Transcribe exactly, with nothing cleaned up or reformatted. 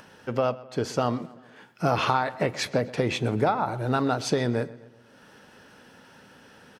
live up to some uh, high expectation of God. And I'm not saying that